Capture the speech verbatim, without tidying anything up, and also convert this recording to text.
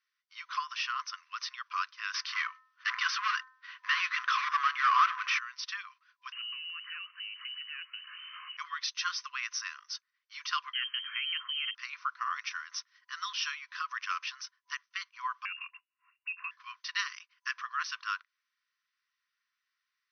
You call the shots on what's in your podcast queue. And guess what? Now you can call them on your auto insurance too. With it works just the way it sounds. You tell Progressive to pay for car insurance, and they'll show you coverage options that fit your budget. Quote today at progressive dot com.